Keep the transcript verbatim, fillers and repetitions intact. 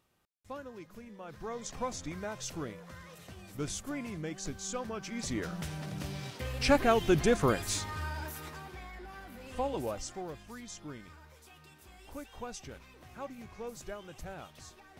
Finally cleaned my Bros Crusty Mac screen. The screening makes it so much easier. Check out the difference. Follow us for a free screening. Quick question, how do you close down the tabs?